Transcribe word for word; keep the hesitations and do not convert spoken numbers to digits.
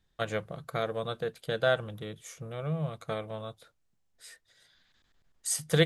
Acaba karbonat etki eder mi diye düşünüyorum ama karbonat.